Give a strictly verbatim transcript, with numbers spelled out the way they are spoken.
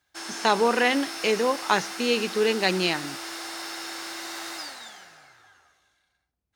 Zaborren edo azpiegituren gainean.